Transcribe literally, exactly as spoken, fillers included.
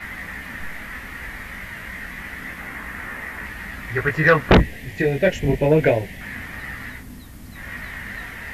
Я потерял путь. Сделано так, чтобы полагал.